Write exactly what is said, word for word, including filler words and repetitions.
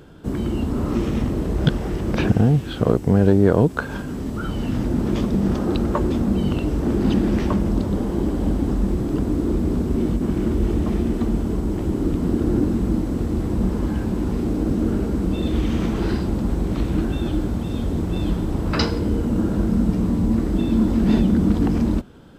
Oké, zo heb ik midden hier ook.